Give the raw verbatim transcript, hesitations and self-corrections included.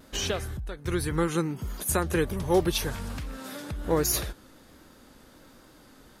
Щас, так, друзі, ми вже в центрі Дрогобича. Ось.